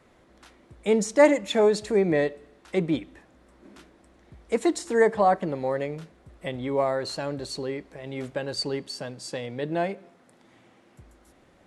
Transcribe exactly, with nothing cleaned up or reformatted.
Instead, it chose to emit a beep. If it's three o'clock in the morning and you are sound asleep and you've been asleep since, say, midnight,